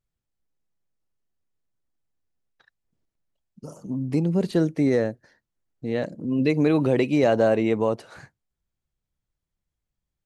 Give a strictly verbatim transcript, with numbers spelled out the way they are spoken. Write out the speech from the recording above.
दिन भर चलती है? या देख, मेरे को घड़ी की याद आ रही है बहुत।